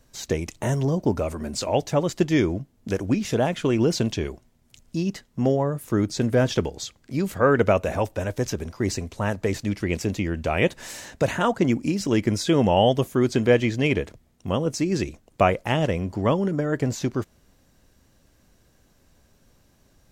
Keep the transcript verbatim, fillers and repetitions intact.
state, and local governments all tell us to do that we should actually listen to. Eat more fruits and vegetables. You've heard about the health benefits of increasing plant-based nutrients into your diet, but how can you easily consume all the fruits and veggies needed? Well, it's easy, by adding Grown American Super